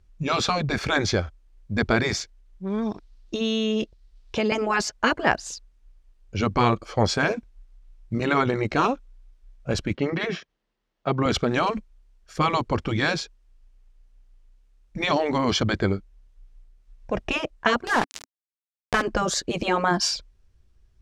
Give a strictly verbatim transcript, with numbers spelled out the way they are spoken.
Yo soy de Francia, de París. Mm. ¿Y qué lenguas hablas? Je parle français, milo helénica, I speak English, hablo español, falo portugués, nihongo shabetelu. ¿Por qué hablas tantos idiomas?